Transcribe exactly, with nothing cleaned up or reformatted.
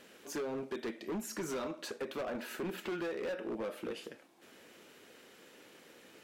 Der Ozean bedeckt insgesamt etwa ein Fünftel der Erdoberfläche.